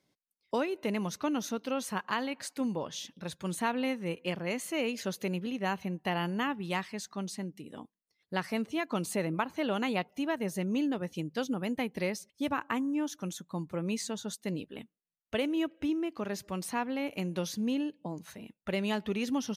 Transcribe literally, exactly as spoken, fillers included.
Hoy tenemos con nosotros a Alex Tumbosch, responsable de R S E y sostenibilidad en Taraná Viajes con Sentido. La agencia, con sede en Barcelona y activa desde mil novecientos noventa y tres, lleva años con su compromiso sostenible. Premio PYME Corresponsable en dos mil once, Premio al Turismo Sostenible